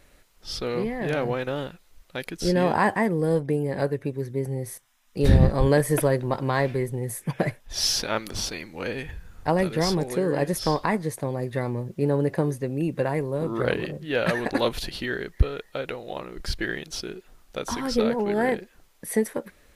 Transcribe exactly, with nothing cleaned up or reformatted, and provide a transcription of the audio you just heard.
So yeah, Yeah. why not? I could You see know, it. I, I love being in other people's business, you know, unless it's like my, my business. Like S- I'm the same way. I like That is drama too. I just hilarious. don't I just don't like drama, you know, when it comes to me, but I love Right. drama. Yeah, I would love to hear it, but I don't want to experience it. That's Oh, you know exactly what? right. Since what